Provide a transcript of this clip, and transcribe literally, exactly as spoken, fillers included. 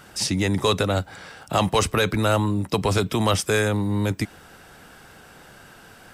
γενικότερα αν πώς πρέπει να τοποθετούμαστε με τη